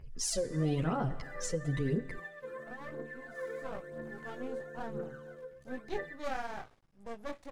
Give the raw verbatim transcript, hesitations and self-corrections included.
"Certainly it ought," said the Duke. So, the Chinese Army, we did the, the victory